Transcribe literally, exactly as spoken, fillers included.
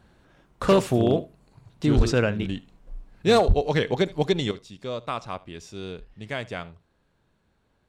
科服，第五是人力。因为我 OK， 我跟我跟你有几个大差别是，你刚才讲